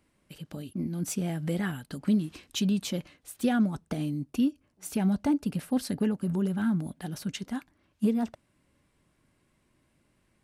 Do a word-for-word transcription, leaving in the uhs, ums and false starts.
e che poi non si è avverato. Quindi ci dice stiamo attenti, stiamo attenti che forse quello che volevamo dalla società in realtà